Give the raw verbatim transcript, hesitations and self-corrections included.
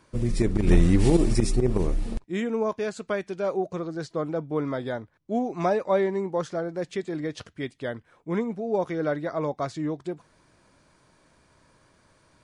Его здесь не было. Iyun voqeasi paytida u Qirg'izistonda bo'lmagan. U may oyining boshlarida chet elga chiqib ketgan. Uning bu voqealarga aloqasi yo'q deb